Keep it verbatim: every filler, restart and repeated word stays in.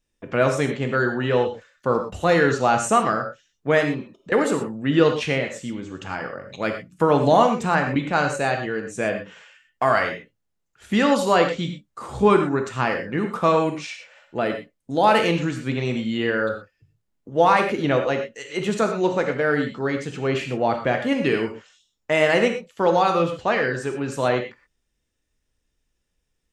But I also think it became very real for players last summer when there was a real chance he was retiring. Like, for a long time, we kind of sat here and said, all right, feels like he could retire. New coach, like a lot of injuries at the beginning of the year. Why, you know, like it just doesn't look like a very great situation to walk back into. And I think for a lot of those players, it was like,